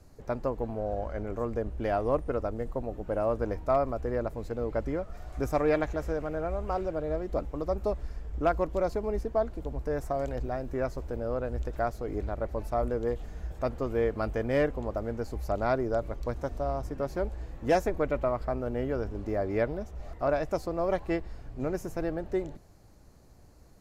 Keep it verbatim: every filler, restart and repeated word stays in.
tanto como en el rol de empleador, pero también como cooperador del Estado en materia de la función educativa, desarrollar las clases de manera normal, de manera habitual. Por lo tanto, la Corporación Municipal, que como ustedes saben es la entidad sostenedora en este caso y es la responsable de tanto de mantener como también de subsanar y dar respuesta a esta situación, ya se encuentra trabajando en ello desde el día viernes. Ahora, estas son obras que no necesariamente